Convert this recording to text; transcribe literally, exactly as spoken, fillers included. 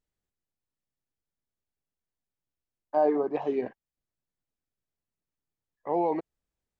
ايوه دي حقيقة. هو